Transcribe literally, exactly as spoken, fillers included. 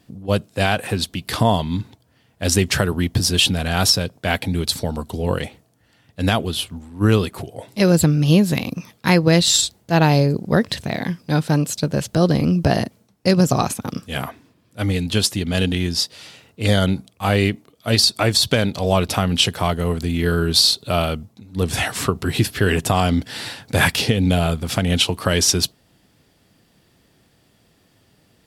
what that has become as they've tried to reposition that asset back into its former glory. And that was really cool. It was amazing. I wish that I worked there. No offense to this building, but it was awesome. Yeah. I mean, just the amenities. And I, I, I've spent a lot of time in Chicago over the years, uh, lived there for a brief period of time back in uh, the financial crisis.